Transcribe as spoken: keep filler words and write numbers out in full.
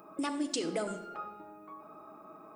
năm mươi triệu đồng.